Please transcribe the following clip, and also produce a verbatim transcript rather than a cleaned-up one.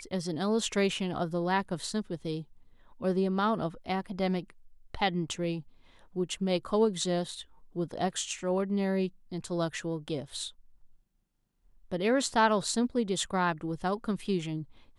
act as an illustration of the lack of sympathy or the amount of academic pedantry which may coexist with extraordinary intellectual gifts. But Aristotle simply described without confusion